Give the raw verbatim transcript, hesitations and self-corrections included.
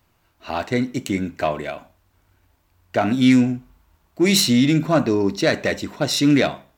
夏天已经到了，同样几时恁看到这代志发生了？